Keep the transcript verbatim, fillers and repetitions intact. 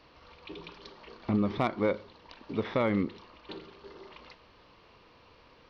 and the fact that the foam